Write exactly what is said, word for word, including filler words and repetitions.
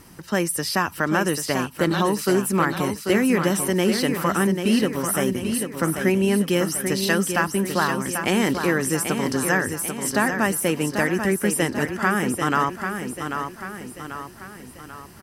place to shop for Mother's Day, then Whole Foods Market. They're your destination for unbeatable savings. From premium gifts to show-stopping flowers and irresistible desserts. Start by saving thirty-three percent with Prime on all Prime.